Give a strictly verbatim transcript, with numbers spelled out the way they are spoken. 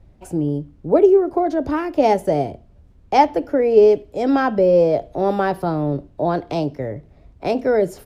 ask me, where do you record your podcast at? At the crib, in my bed, on my phone, on Anchor. Anchor is